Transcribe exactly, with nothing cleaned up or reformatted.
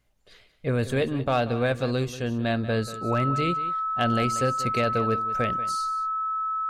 It was written by the Revolution members Wendy and Lisa together with Prince.